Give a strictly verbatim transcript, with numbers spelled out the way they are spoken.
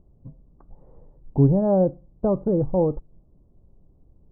古天乐到最后